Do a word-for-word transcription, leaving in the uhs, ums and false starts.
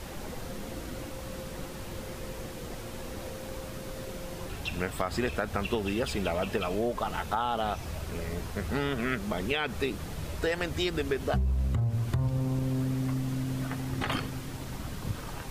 No es fácil estar tantos días sin lavarte la boca, la cara, eh, bañarte. Ustedes me entienden, ¿verdad?